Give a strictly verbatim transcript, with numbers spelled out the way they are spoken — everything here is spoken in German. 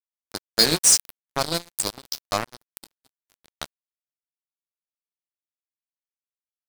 Fels, Fallen, Sonnenstrahlen.